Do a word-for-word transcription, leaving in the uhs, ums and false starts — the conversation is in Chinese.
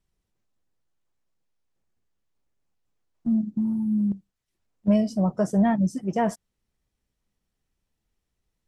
嗯嗯，没有什么歌声，那你是比较